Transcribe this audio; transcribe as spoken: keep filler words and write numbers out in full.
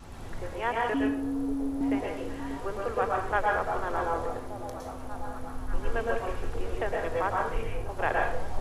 Tenia să senin vântul va păsa până la urmă. Minime vor fi cuprinse între patru și cinci grade.